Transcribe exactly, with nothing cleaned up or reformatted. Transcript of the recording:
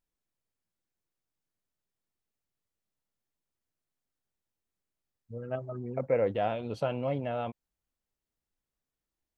Una mamila, pero ya, o sea, no hay nada